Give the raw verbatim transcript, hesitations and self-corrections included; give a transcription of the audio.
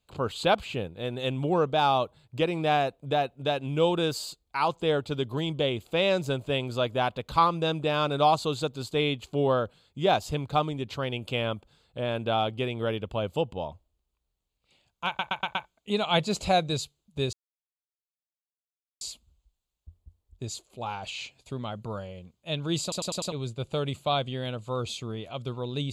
perception and, and more about getting that that that notice out there to the Green Bay fans and things like that to calm them down and also set the stage for, yes, him coming to training camp and uh, getting ready to play football. I, I, I you know, I just had this this this flash through my brain, and recently it was the thirty-five year anniversary of the release